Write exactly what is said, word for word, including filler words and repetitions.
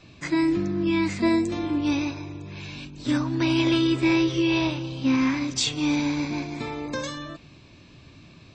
很远很远，有美丽的月牙圈。